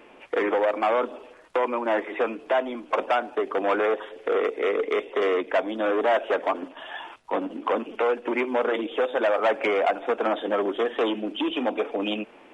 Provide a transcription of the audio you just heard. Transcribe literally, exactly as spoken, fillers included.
el gobernador tome una decisión tan importante como lo es eh, eh, este Camino de Gracia con, con, con todo el turismo religioso, la verdad que a nosotros nos enorgullece y muchísimo que Junín